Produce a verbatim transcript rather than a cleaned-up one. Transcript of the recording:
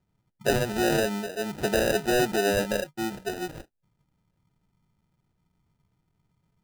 And then into the